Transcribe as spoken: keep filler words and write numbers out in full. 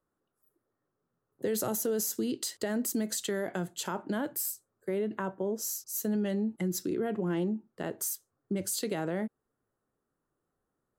There's also a sweet, dense mixture of chopped nuts, grated apples, cinnamon, and sweet red wine that's mixed together.